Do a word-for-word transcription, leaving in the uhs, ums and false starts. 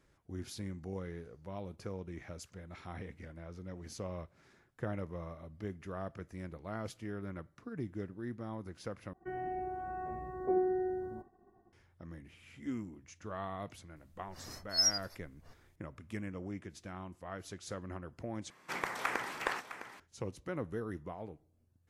we've seen, boy, volatility has been high again, hasn't it? We saw kind of a, a big drop at the end of last year, then a pretty good rebound with exception. I mean, huge drops, and then it bounces back, and, you know, beginning of the week it's down five, six, seven hundred points. So it's been a very volatile,